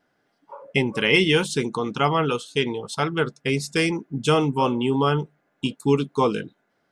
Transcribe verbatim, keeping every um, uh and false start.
Entre ellos se encontraban los genios Albert Einstein, John von Neumann y Kurt Gödel.